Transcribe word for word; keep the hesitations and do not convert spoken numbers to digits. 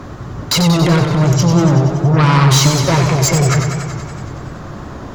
Tuned up with you while she's back in San Francisco.